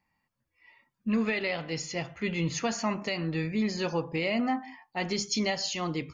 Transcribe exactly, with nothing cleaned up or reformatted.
Nouvelair dessert plus d'une soixantaine de villes européennes à destination des